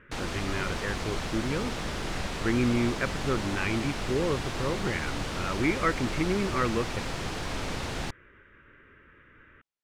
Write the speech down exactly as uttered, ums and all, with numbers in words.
I'm hanging out at Aircourt Studios, bringing you episode ninety-four of the program. Uh, we are continuing our look at